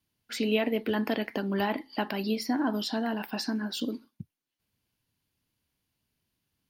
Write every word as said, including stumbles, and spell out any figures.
Auxiliar de planta rectangular, la pallissa adossada a la façana sud.